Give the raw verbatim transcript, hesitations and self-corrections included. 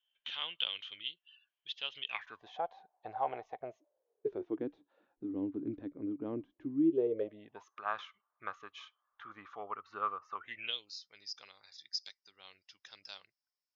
countdown for me, which tells me after the shot in how many seconds, if I forget, the round will impact on the ground, to relay maybe the splash message to the forward observer, so he knows when he's gonna have to expect the round to come down.